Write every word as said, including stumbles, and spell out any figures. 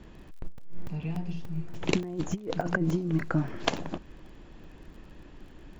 найди академика